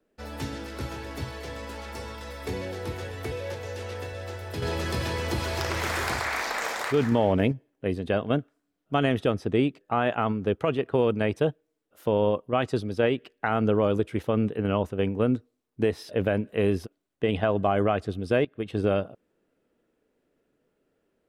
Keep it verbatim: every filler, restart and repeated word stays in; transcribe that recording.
Good morning, ladies and gentlemen. My name is John Sadiq. I am the project coordinator for Writers' Mosaic and the Royal Literary Fund in the north of England. This event is being held by Writers' Mosaic, which is a